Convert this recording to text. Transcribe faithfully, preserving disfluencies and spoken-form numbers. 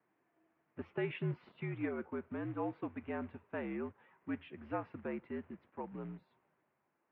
The station's studio equipment also began to fail, which exacerbated its problems.